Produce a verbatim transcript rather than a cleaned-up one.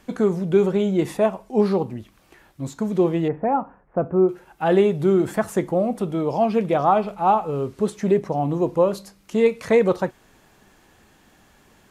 Ce que vous devriez faire aujourd'hui. Donc ce que vous devriez faire, ça peut aller de faire ses comptes, de ranger le garage à euh, postuler pour un nouveau poste, qui est créer votre activité.